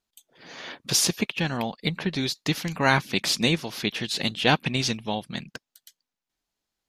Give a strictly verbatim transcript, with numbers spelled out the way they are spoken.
Pacific General introduced different graphics, naval features, and Japanese involvement.